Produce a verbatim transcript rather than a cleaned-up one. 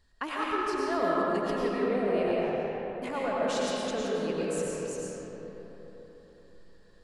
I happen to know the King of Euralia. However, she's chosen you, it seems.